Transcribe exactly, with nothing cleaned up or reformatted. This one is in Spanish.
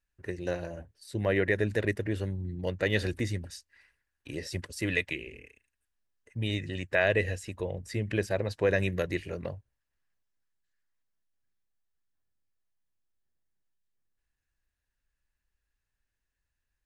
que la, su mayoría del territorio son montañas altísimas y es imposible que militares así con simples armas puedan invadirlo, ¿no?